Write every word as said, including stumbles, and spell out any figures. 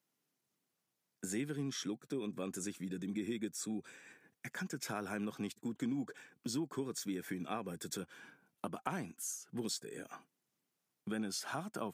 Severin schluckte und wandte sich wieder dem Gehege zu. Er kannte Thalheim noch nicht gut genug, so kurz wie er für ihn arbeitete. Aber eins wusste er: Wenn es hart auf